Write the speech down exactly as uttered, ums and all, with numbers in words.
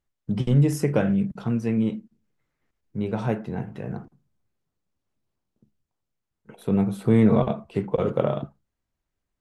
現実世界に完全に身が入ってないみたいな。そう、なんかそういうのが結構あるから、